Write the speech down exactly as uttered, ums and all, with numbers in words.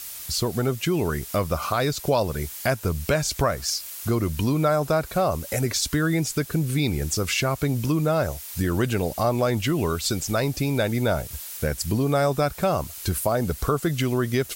Assortment of jewelry of the highest quality at the best price. Go to Blue Nile dot com and experience the convenience of shopping Blue Nile, the original online jeweler since nineteen ninety-nine. That's Blue Nile dot com to find the perfect jewelry gift